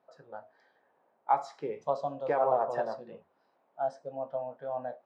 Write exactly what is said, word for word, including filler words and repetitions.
না। আজকে কেমন আছেন আপনি? আজকে মোটামুটি অনেক